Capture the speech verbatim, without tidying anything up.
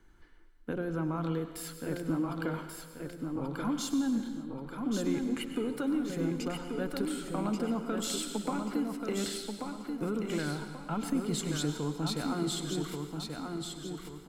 rauða marlit, eyrnamakka og hálsmenn. Hún er í úlpu utan í því að vetur á landinu okkar og bakvið er örugglega Alþingishúsið og það sé aðeins úr